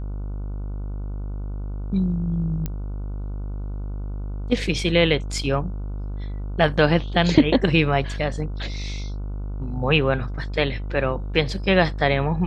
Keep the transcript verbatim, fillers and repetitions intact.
Mm, difícil elección. Las dos están ricos y Machi hacen muy buenos pasteles, pero pienso que gastaremos